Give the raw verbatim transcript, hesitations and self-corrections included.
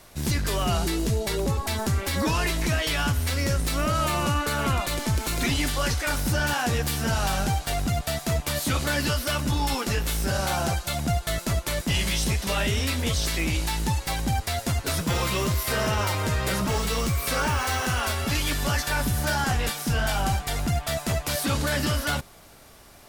Стекла горькая слеза. Ты не плачь, красавица, все пройдет, забудется. И мечты твои, мечты сбудутся, сбудутся. Ты не плачь, красавица, все пройдет, забудется.